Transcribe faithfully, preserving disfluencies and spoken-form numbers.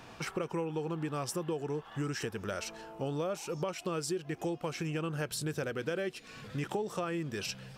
Baş prokurorluğunun binasına doğru yürüş ediblər. Onlar baş nazir Nikol Paşinyanın həbsini tələb edərək Nikol xaindir,